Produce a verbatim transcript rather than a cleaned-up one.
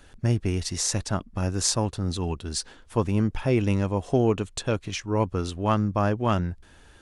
Maybe it is set up by the Sultan's orders for the impaling of a horde of Turkish robbers one by one.